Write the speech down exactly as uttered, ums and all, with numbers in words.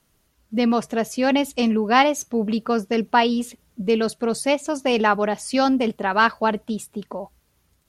Demostraciones en lugares públicos del país de los procesos de elaboración del trabajo artístico.